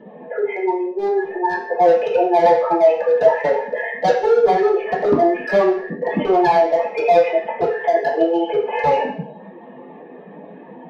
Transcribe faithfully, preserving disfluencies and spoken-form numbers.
in the local neighbourhood office, but we were really forbidden from pursuing our investigations to the extent that we needed to.